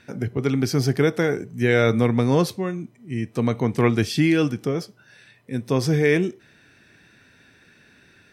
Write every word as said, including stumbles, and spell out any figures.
Después de la Invasión Secreta llega Norman Osborn y toma control de S H I E L D y todo eso. Entonces él